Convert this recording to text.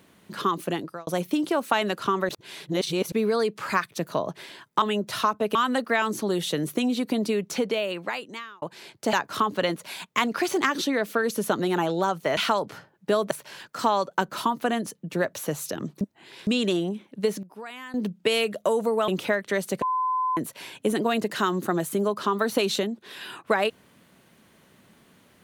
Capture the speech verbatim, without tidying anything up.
confident girls. I think you'll find the conversation initiates to be really practical, calming topic, on the ground solutions, things you can do today, right now, to that confidence. And Kristen actually refers to something, and I love this, help build this, called a confidence drip system, meaning this grand, big, overwhelming characteristic of confidence isn't going to come from a single conversation, right?